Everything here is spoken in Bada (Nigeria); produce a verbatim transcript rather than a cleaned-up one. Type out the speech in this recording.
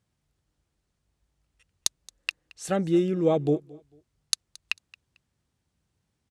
Sram biayu luabo.